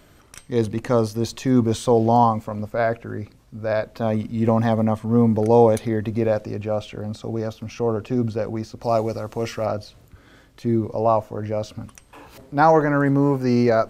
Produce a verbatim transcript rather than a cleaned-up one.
is because this tube is so long from the factory that uh, you don't have enough room below it here to get at the adjuster, and so we have some shorter tubes that we supply with our push rods to allow for adjustment. Now we're going to remove the, uh,